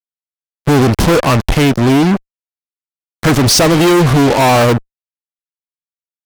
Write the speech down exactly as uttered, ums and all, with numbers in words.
who have been put on paid leave. Heard from some of you who are